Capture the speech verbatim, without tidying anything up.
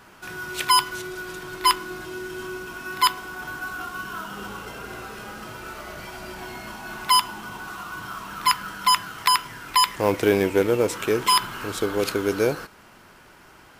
Am trei nivele la sketch, cum se poate vedea.